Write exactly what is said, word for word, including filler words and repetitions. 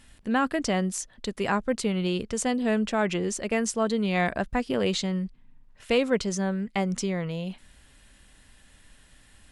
The malcontents took the opportunity to send home charges against Laudonnière of peculation, favoritism, and tyranny.